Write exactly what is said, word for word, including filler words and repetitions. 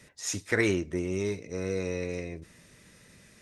Si crede, ehm